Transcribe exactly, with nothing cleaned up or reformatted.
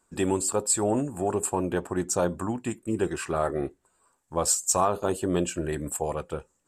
Demonstration wurde von der Polizei blutig niedergeschlagen, was zahlreiche Menschenleben forderte.